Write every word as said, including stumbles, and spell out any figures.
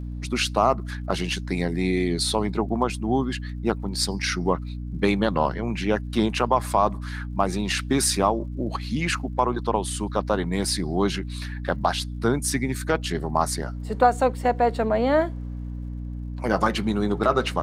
do estado, a gente tem ali sol entre algumas nuvens e a condição de chuva bem menor. É um dia quente e abafado, mas em especial o risco para o litoral sul catarinense hoje é bastante significativo, Márcia. Situação que se repete amanhã? Olha, vai diminuindo gradativamente.